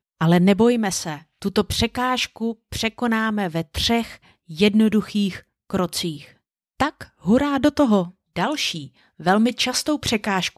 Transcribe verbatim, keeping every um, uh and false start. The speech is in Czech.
Ale nebojme se, tuto překážku překonáme ve třech jednoduchých krocích. Tak hurá do toho! Další, velmi častou překážkou